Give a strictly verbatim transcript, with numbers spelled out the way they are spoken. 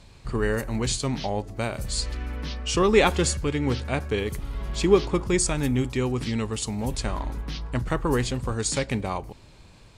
career and wished them all the best. Shortly after splitting with Epic, she would quickly sign a new deal with Universal Motown in preparation for her second album.